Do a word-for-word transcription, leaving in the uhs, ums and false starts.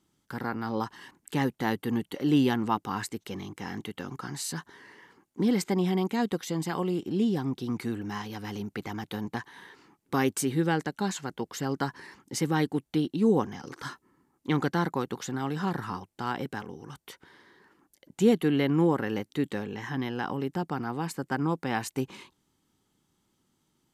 Karanalla käyttäytynyt liian vapaasti kenenkään tytön kanssa. Mielestäni hänen käytöksensä oli liiankin kylmää ja välinpitämätöntä. Paitsi hyvältä kasvatukselta, se vaikutti juonelta, jonka tarkoituksena oli harhauttaa epäluulot. Tietylle nuorelle tytölle hänellä oli tapana vastata nopeasti